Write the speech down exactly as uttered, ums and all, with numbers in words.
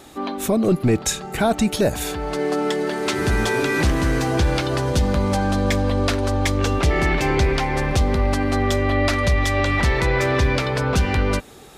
Von und mit Kati Kleff.